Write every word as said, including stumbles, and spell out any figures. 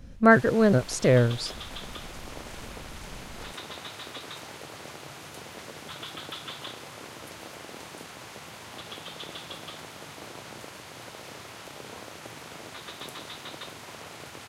Margaret went upstairs.